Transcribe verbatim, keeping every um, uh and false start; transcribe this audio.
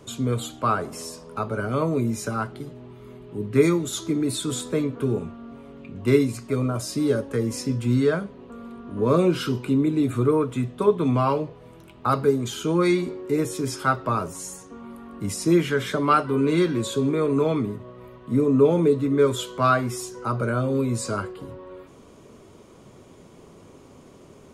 os meus pais, Abraão e Isaque, o Deus que me sustentou desde que eu nasci até esse dia, o anjo que me livrou de todo mal, abençoe esses rapazes e seja chamado neles o meu nome e o nome de meus pais, Abraão e Isaque.